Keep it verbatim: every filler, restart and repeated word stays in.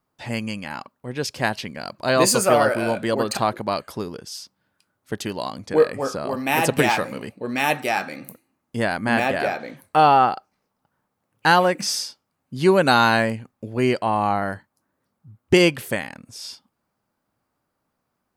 hanging out. We're just catching up. I this also feel our, like we won't be able uh, to talk t- about Clueless for too long today. We're, we're, so we're mad it's a pretty gabbing. short movie. We're mad gabbing. Yeah, mad, mad gab. gabbing. Uh, Alex, you and I, we are big fans